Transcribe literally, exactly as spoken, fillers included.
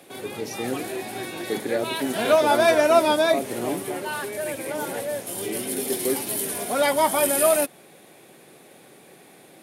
Crescendo, foi criado com um padrão e depois...